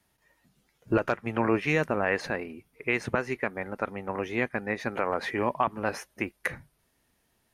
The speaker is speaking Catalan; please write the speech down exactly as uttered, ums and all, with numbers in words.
La terminologia de la essa i és bàsicament la terminologia que neix en relació amb les te i ce.